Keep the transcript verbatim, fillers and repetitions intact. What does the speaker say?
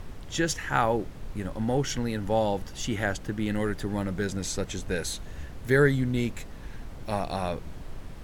just how, you know, emotionally involved she has to be in order to run a business such as this. Very unique, uh, uh,